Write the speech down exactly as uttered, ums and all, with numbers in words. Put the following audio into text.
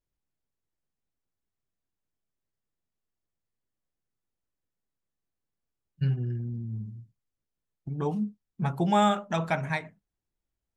Ừm, cũng đúng, mà cũng ờ, đâu cần hay